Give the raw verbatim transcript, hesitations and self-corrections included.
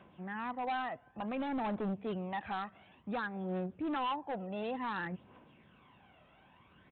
นะเพราะว่ามันไม่แน่นอนจริงๆนะคะอย่างพี่น้องกลุ่มนี้ค่ะ